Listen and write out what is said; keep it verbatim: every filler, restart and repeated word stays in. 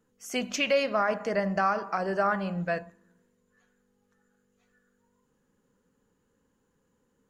சிற்றிடை வாய்திறந்தால் அதுதான் இன்பத்